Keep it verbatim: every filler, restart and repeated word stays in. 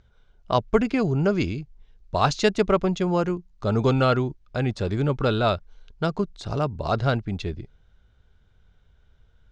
అప్పటికే ఉన్నవి పాశ్చాత్య ప్రపంచంవారు కనుగొన్నారు అని చదివినప్పుడల్లా నాకు చాలా బాధ అనిపించేది.